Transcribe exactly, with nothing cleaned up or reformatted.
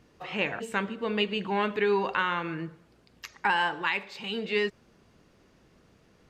hair. Some people may be going through um, uh, life changes.